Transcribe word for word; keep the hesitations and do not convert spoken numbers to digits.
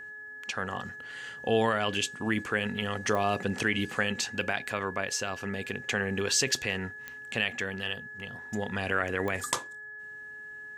turn on. Or I'll just reprint, you know, draw up and three D print the back cover by itself and make it turn it into a six pin connector, and then it, you know, won't matter either way.